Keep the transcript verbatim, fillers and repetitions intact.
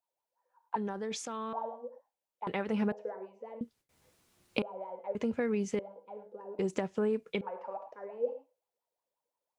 another song, and Everything Happens for a Reason. And Everything for a Reason is definitely in my top three.